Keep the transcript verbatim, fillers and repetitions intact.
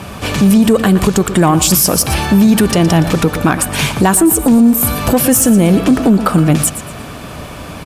wie du ein Produkt launchen sollst, wie du denn dein Produkt magst. Lass uns uns professionell und unkonventionell